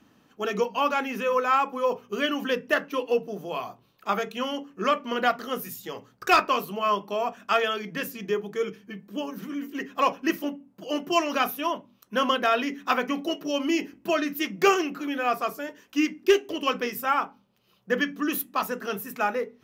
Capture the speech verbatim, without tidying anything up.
On est organisé là pour renouveler tête au pouvoir. Avec un l'autre mandat de transition. quatorze mois encore, Ariel Henry décidé pour que. Alors, ils font une prolongation dans le mandat avec un compromis politique, gang criminel assassin qui, qui contrôle le pays ça depuis plus passé trente-six l'année.